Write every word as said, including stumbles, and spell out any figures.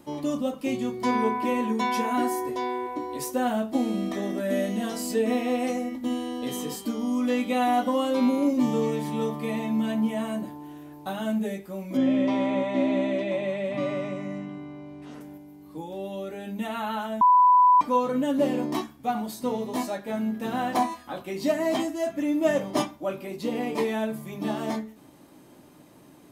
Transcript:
Todo aquello por lo que luchaste está a punto de nacer. Ese es tu legado al mundo, es lo que mañana han de comer. Jornal, jornalero, vamos todos a cantar, al que llegue de primero o al que llegue al final.